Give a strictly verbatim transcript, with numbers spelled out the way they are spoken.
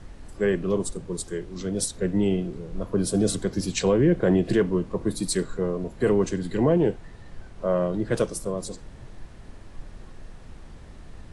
в Корее белорусско-польской уже несколько дней находится несколько тысяч человек. Они требуют пропустить их, ну, в первую очередь в Германию, не хотят оставаться